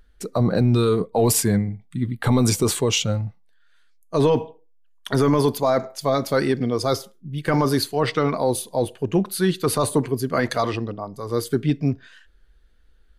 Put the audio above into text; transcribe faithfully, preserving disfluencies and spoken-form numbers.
am Ende aussehen? Wie, wie kann man sich das vorstellen? Also, also immer so zwei, zwei, zwei Ebenen. Das heißt, wie kann man sich es vorstellen aus, aus Produktsicht? Das hast du im Prinzip eigentlich gerade schon genannt. Das heißt, wir bieten